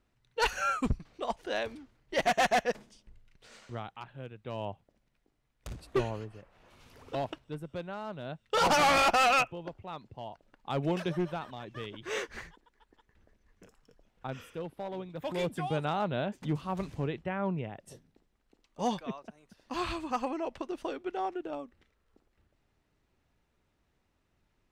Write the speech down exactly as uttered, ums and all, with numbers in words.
No, not them. Yes. Right, I heard a door. Which door is it? Oh, there's a banana above a plant pot. I wonder who that might be. I'm still following the Fucking floating dog. banana. You haven't put it down yet. Oh, God, I need to... oh, how have I not put the floating banana down?